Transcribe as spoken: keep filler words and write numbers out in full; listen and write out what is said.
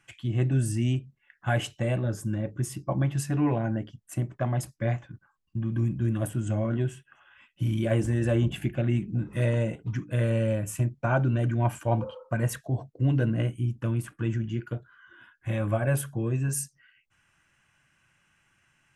que reduzir as telas, né? Principalmente o celular, né? Que sempre está mais perto do, do, dos nossos olhos. E às vezes a gente fica ali é, de- é, sentado, né? De uma forma que parece corcunda, né? Então isso prejudica é, várias coisas.